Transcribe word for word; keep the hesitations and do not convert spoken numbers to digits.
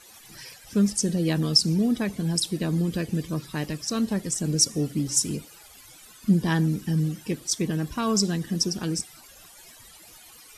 fünfzehnter Januar ist ein Montag, dann hast du wieder Montag, Mittwoch, Freitag, Sonntag ist dann das O B C. Und dann ähm, gibt es wieder eine Pause, dann kannst du es alles